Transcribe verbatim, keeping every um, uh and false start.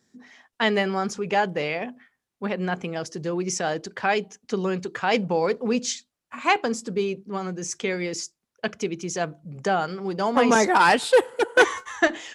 And then once we got there, we had nothing else to do. We decided to kite, to learn to kiteboard, which happens to be one of the scariest activities I've done with all my. Oh my gosh.